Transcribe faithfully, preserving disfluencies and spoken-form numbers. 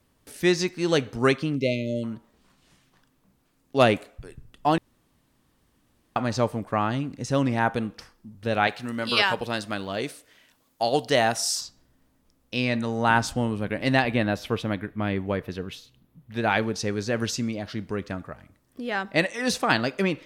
physically like breaking down, like on myself from crying. It's only happened that I can remember yeah. a couple times in my life. All deaths, and the last one was my grand. And that again, that's the first time my my wife has ever that I would say was ever seen me actually break down crying. Yeah, and it was fine. Like I mean,